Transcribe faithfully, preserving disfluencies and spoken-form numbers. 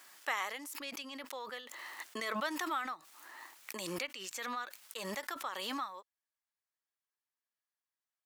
Parents മീറ്റിങ്ങിന് പോകൽ നിർബന്ധമാണോ? നിന്റെ ടീച്ചർമാർ എന്തൊക്കെ പറയുമാവോ?